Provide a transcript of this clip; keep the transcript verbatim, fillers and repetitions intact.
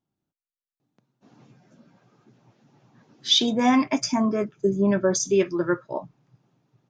She then attended the University of Liverpool.